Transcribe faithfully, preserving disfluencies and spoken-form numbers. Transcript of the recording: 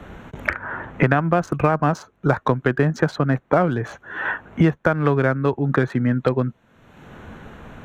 En ambas ramas, las competencias son estables y están logrando un crecimiento continuo.